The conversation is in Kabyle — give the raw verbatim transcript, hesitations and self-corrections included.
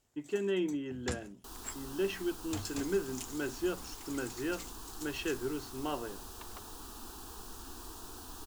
كان أين يلان يلا شوية نسلمد n tmaziɣt s tmaziɣt maca drus maḍi.